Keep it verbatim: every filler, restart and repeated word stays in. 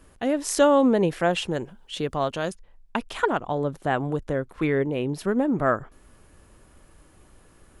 I have so many freshmen, she apologized. I cannot all of them with their queer names remember.